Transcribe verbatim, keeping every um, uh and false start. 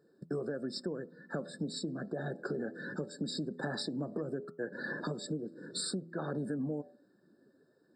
of every story. Helps me see my dad clear. Helps me see the passing of my brother clear. Helps me to seek God even more.